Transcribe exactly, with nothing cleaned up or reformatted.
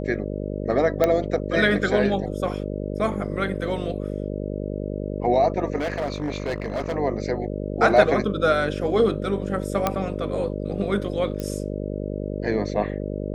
كده، ما بالك بقى لو انت بقول لك بتهلك انت جوه ساعتها. الموقف، صح صح، بقول لك انت جوه الموقف. هو قتله في الاخر عشان مش فاكر قتله ولا سابه ولا قتل قفل؟ قتل ده، شوهه اداله مش عارف سبع ثمان طلقات، موته خالص. ايوه صح.